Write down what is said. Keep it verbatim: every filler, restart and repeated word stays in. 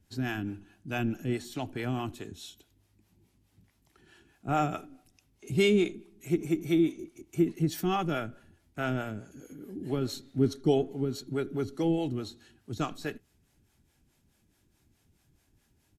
than, than a sloppy artist. Uh, he, he, he, he, his father uh, was, was, was, was, was galled, was, was upset.